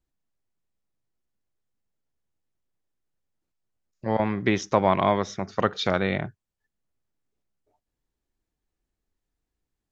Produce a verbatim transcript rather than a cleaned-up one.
ون بيس طبعا، اه بس ما اتفرجتش عليه يعني.